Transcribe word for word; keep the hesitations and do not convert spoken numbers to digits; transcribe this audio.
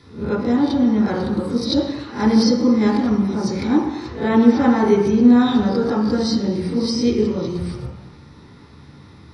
Pianatra ny ambaratonga fototra any amin'ny sekoly miankina amin'ny fanjakana raha ny fanadihadiana natao tamin'ny taona sivy ambin'ny folo sy roa arivo.